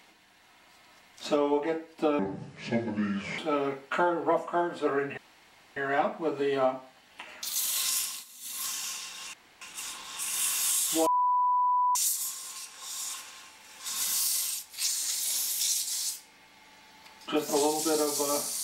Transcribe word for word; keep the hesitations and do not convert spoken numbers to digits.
So we'll get uh, some of these uh, curve, rough curves that are in here out with the uh, just a little bit of uh,